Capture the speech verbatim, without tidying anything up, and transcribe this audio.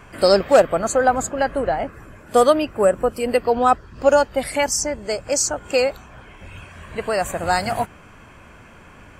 todo el cuerpo, no solo la musculatura, ¿eh? Todo mi cuerpo tiende como a protegerse de eso que le puede hacer daño.